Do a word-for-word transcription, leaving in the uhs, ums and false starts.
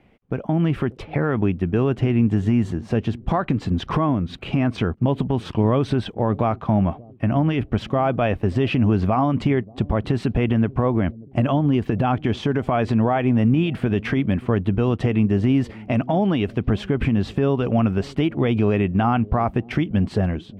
but only for terribly debilitating diseases such as Parkinson's, Crohn's, cancer, multiple sclerosis, or glaucoma, and only if prescribed by a physician who has volunteered to participate in the program, and only if the doctor certifies in writing the need for the treatment for a debilitating disease, and only if the prescription is filled at one of the state-regulated nonprofit treatment centers.